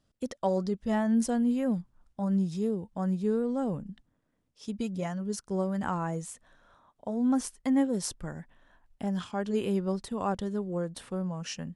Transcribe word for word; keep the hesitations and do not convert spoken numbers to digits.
It all depends on you, on you, on you alone. He began with glowing eyes, almost in a whisper, and hardly able to utter the words for emotion.